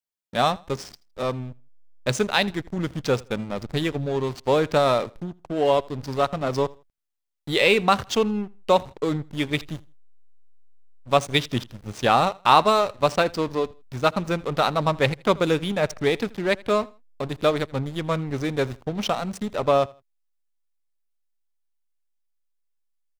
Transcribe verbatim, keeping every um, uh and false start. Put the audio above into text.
Ja, das, ähm es sind einige coole Features drin, also Karrieremodus, Volta, Food Koop und so Sachen. Also E A macht schon doch irgendwie richtig was richtig dieses Jahr. Aber was halt so, so die Sachen sind, unter anderem haben wir Hector Bellerin als Creative Director. Und ich glaube, ich habe noch nie jemanden gesehen, der sich komischer anzieht, aber